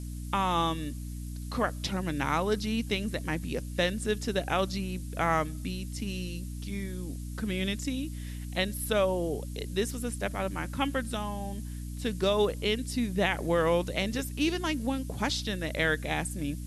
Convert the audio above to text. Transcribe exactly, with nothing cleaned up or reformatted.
um, correct terminology, things that might be offensive to the L G B T Q community. And so this was a step out of my comfort zone to go into that world. And just even like one question that Eric asked me,